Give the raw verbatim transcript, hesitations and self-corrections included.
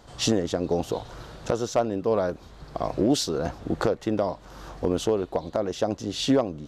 新田乡公所，他是三年多来啊无时无刻听到我们所有的广大的乡亲希望你